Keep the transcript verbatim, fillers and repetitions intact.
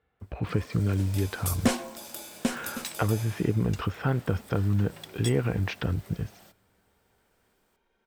professionalisiert haben. Aber es ist eben interessant, dass da so eine Leere entstanden ist.